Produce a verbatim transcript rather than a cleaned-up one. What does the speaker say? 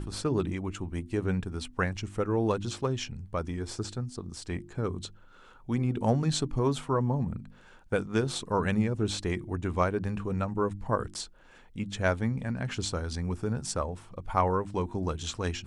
facility which will be given to this branch of federal legislation by the assistance of the state codes, we need only suppose for a moment that this or any other state were divided into a number of parts, each having and exercising within itself a power of local legislation.